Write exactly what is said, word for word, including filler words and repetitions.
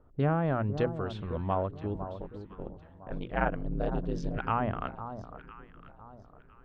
The ion differs from the molecule that keeps it, and the atom in that it is an ion.